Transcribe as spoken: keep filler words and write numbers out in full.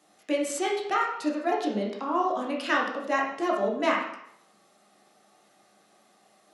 been sent back to the regiment all on account of that devil Mac.